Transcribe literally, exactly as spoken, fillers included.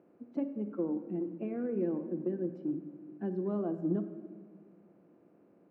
technical and aerial ability, as well as no